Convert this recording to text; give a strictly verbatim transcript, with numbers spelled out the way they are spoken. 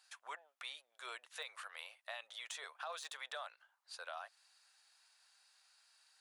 Would be good thing for me, and you too. How is it to be done? Said I.